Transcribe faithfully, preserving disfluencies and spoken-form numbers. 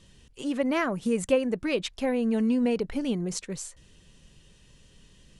Even now he has gained the bridge, carrying your new-made Apillion, mistress.